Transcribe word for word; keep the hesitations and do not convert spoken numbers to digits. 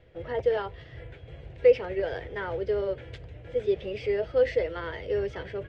很快就要非常热了，那我就自己平时喝水嘛，又想说